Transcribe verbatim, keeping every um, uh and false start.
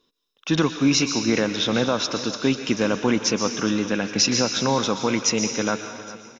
Tüdruku isikukirjeldus on edastatud kõikidele politseipatrullidele, kes lisaks noorsoopolitseinikele